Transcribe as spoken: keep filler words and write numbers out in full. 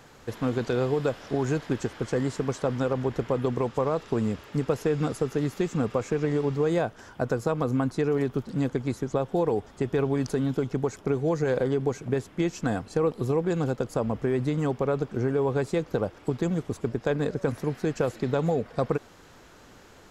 Вясной гэтага года у Жытвічах пачаліся маштабныя работы па добраўпарадкаванні. Непасрэдна сацыялістычную пашырылі ўдвая, а таксама зманціравалі тут некалькі светлафораў. Цяпер вуліца не толькі больш прыгожая, але больш бяспечная. Сярод зробленага таксама прывядзенне ў парадак жыллёвага сектара, у тым ліку з капітальнай рэканструкцыяй часткі дамоў.